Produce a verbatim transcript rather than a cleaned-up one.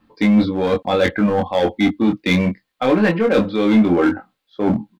things work. I like to know how people think. I always enjoyed observing the world. So